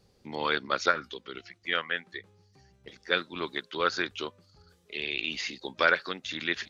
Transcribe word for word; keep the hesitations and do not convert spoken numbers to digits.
es más alto, pero efectivamente el cálculo que tú has hecho, eh, y si comparas con Chile,